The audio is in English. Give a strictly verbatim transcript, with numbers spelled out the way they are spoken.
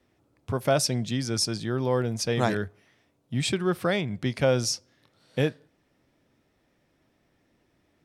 professing Jesus as your Lord and Savior, right. you should refrain because it